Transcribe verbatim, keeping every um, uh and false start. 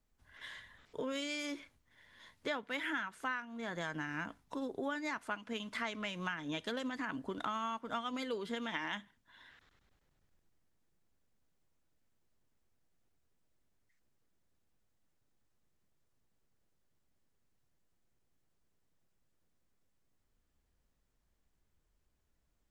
อุ๊ยเดี๋ยวไปหาฟังเดี๋ยวเดี๋ยวนะครูอ้วนอยากฟังเพลงไทยใหม่ๆไงก็เลยมาถามคุณอ้อคุณอ้อก็ไม่รู้ใช่ไหม